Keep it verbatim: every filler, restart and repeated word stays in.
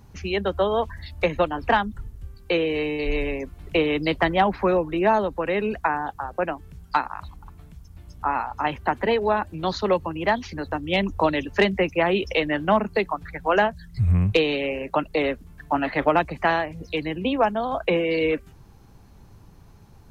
siguiendo todo es Donald Trump. Eh, eh, Netanyahu fue obligado por él a, a bueno, a, a, a esta tregua, no solo con Irán, sino también con el frente que hay en el norte, con Hezbollah, uh-huh. eh, con, eh, con el Hezbollah que está en el Líbano. Eh,